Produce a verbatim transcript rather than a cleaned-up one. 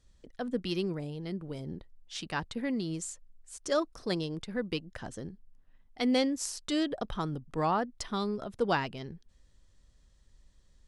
of the beating rain and wind, she got to her knees, still clinging to her big cousin, and then stood upon the broad tongue of the wagon.